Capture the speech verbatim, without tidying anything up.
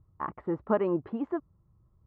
Axe is putting piece of